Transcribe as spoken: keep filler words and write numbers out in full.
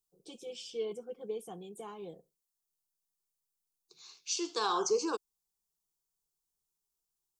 这就是就会特别想念家人。是的，我觉得这种